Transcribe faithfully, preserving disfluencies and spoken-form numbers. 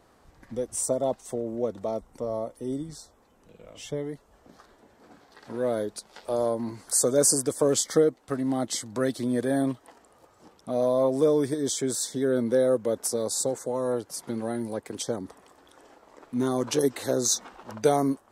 That's set up for what, about uh, eighties yeah. Chevy? Right. Um, so this is the first trip, pretty much breaking it in. Uh, little issues here and there, but uh, so far it's been running like a champ. Now Jake has done